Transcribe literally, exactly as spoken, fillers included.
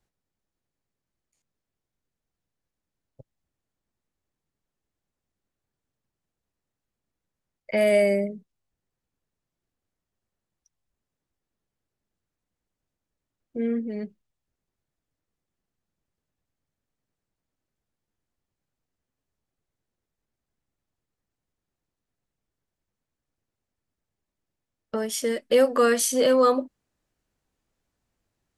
É, uhum. Poxa, eu gosto, eu amo